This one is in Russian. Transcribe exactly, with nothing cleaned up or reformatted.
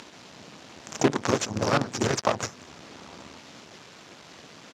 Кубок против Милана теряет папа.